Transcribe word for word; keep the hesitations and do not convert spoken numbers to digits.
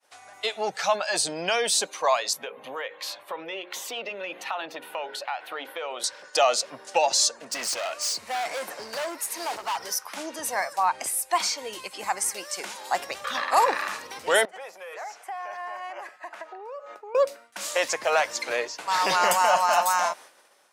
It will come as no surprise that Brix, from the exceedingly talented folks at Three Phils, does Boss Desserts. There is loads to love about this cool dessert bar, especially if you have a sweet tooth, like me. Oh! We're in business. Dessert time. Here to collect, please. Wow, wow, wow, wow, wow.